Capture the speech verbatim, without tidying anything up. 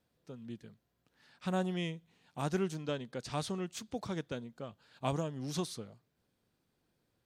믿음. 하나님이 아들을 준다니까, 자손을 축복하겠다니까 아브라함이 웃었어요.